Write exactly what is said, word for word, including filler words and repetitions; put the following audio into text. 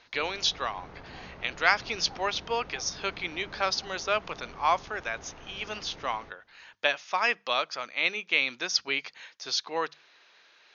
going strong, and DraftKings Sportsbook is hooking new customers up with an offer that's even stronger. Bet five bucks on any game this week to score